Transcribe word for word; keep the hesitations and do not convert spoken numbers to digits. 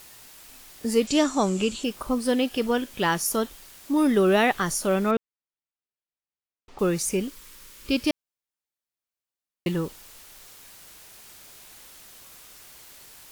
যেতিয়া সংগীত শিক্ষকজনে কেৱল ক্লাছত মোৰ ল'ৰাৰ আচৰণৰ কৰিছিল তেতিয়া